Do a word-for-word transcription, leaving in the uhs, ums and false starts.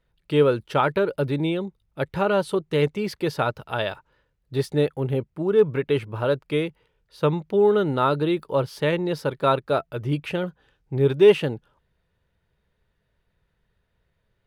केवल चार्टर अधिनियम अठारह सौ तैंतीस के साथ आया, जिसने उन्हें पूरे ब्रिटिश भारत के संपूर्ण नागरिक और सैन्य सरकार का अधीक्षण, निर्देशन